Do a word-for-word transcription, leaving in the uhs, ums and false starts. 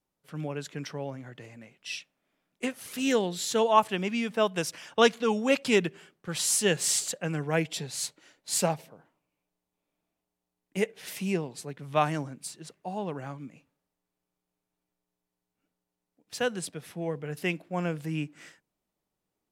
from what is controlling our day and age. It feels so often, maybe you felt this, like the wicked persist and the righteous suffer. It feels like violence is all around me. I've said this before, but I think one of the